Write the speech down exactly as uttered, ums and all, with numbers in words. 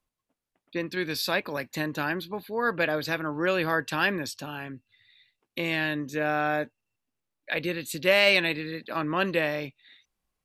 been through this cycle like ten times before, but I was having a really hard time this time. And uh, I did it today and I did it on Monday.